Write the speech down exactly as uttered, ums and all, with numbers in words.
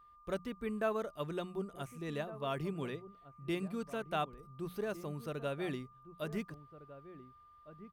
प्रतिपिंडावर अवलंबून असलेल्या वाढीमुळे डेंग्यूचा ताप दुसऱ्या संसर्गावेळी अधिक